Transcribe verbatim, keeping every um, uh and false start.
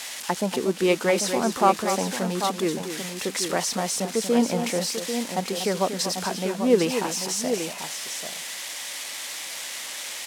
I think it would be a graceful and proper thing for me to do, to express my sympathy and interest, and to hear what Missus Putney really has to say.